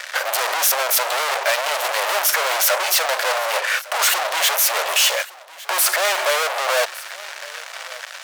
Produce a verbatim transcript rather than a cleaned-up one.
Где описывается дуэль Онегина и Ленского и события на Кремле, Пушкин пишет следующее. «Пускай поэт дурак